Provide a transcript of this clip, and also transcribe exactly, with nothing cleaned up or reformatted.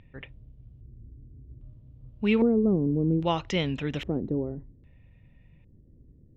We were alone when we walked in through the front door.